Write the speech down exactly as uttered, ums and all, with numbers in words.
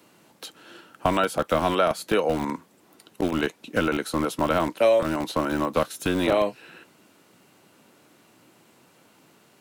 Han har ju sagt att han läste om olyck, eller liksom det som hade hänt ja. från Johnson i några dagstidningar. Ja.